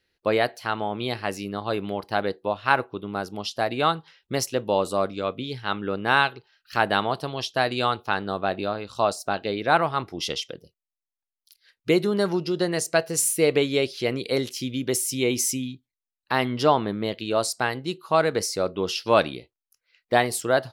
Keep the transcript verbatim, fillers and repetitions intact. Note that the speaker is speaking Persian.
باید تمامی هزینه‌های مرتبط با هر کدوم از مشتریان مثل بازاریابی، حمل و نقل، خدمات مشتریان، فناوری‌های خاص و غیره رو هم پوشش بده. بدون وجود نسبت سه به یک یعنی ال تی وی به سی ای سی، انجام مقیاس بندی کار بسیار دشواریه. در این صورت